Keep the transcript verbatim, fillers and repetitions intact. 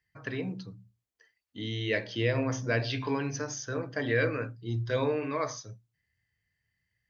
Trento, e aqui é uma cidade de colonização italiana, então, nossa,